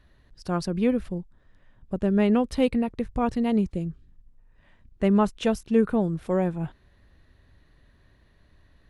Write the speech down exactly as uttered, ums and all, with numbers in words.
Stars are beautiful, but they may not take an active part in anything. They must just look on forever.